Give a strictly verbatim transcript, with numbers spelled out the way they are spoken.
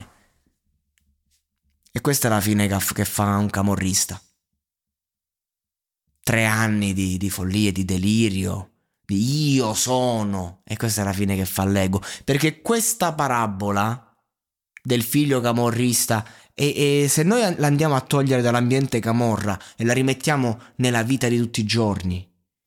E questa è la fine che fa un camorrista. Tre anni di, di follia, di delirio, di io sono, e questa è la fine che fa l'ego, perché questa parabola del figlio camorrista, e, e se noi la andiamo a togliere dall'ambiente camorra e la rimettiamo nella vita di tutti i giorni,